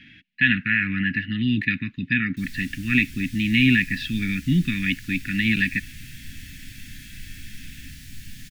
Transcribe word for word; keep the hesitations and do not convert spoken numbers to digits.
Tänapäevane tehnoloogia pakub erakordseid valikuid nii neile, kes soovivad mugavaid, kui ka neile, kes